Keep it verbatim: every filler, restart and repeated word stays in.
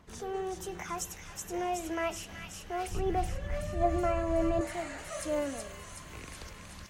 To customers much, mostly because of my limited German.